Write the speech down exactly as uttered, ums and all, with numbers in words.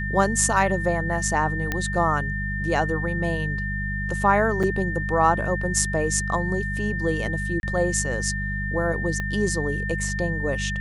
One side of Van Ness Avenue was gone, the other remained, the fire leaping the broad open space only feebly in a few places, where it was easily extinguished.